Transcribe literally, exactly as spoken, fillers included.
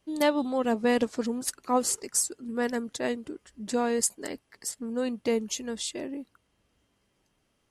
Never more aware of a room's acoustics than when I'm trying to enjoy a snack with no intention of sharing.